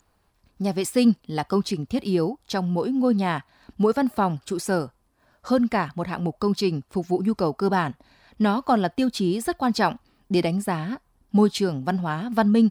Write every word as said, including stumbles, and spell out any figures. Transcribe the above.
Nhà vệ sinh là công trình thiết yếu trong mỗi ngôi nhà, mỗi văn phòng, trụ sở. Hơn cả một hạng mục công trình phục vụ nhu cầu cơ bản, nó còn là tiêu chí rất quan trọng để đánh giá môi trường văn hóa văn minh